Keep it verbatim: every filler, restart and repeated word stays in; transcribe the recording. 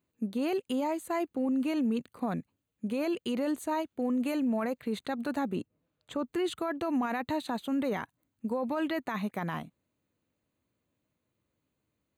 ᱜᱮᱞᱮᱭᱟᱭ ᱥᱟᱭ ᱯᱩᱱᱜᱮᱞ ᱢᱤᱛ ᱠᱷᱚᱱ ᱜᱮᱞ ᱤᱨᱟᱹᱞ ᱥᱟᱭ ᱯᱩᱱᱜᱮᱞ ᱢᱚᱲᱮ ᱠᱷᱨᱤᱥᱴᱟᱵᱫᱚ ᱫᱷᱟᱹᱵᱤᱡ ᱪᱷᱚᱛᱛᱤᱥᱜᱚᱲ ᱫᱚ ᱢᱟᱨᱟᱴᱷᱟ ᱥᱟᱥᱚᱱ ᱨᱮᱭᱟᱜ ᱜᱚᱵᱚᱞ ᱨᱮ ᱛᱟᱦᱮᱸ ᱠᱟᱱᱟᱭ ᱾